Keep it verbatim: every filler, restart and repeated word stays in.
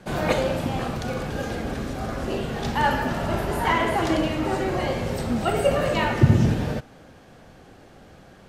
What's the status on the new Cobra Wind? When is it coming out?